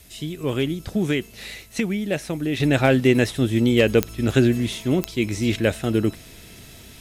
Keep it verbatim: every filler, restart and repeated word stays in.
Aurélie Trouvé. C'est oui, l'Assemblée générale des Nations unies adopte une résolution qui exige la fin de l'occupation